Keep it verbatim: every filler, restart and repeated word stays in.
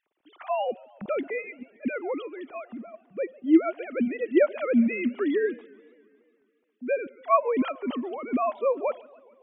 Oh, okay. And what else are you talking about? Like, you have to have a need. You have to have a need for yours. That is probably not the number one. And also, what